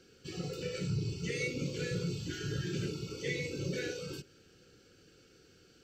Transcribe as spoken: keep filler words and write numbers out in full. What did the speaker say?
Jingle bell time, jingle bell.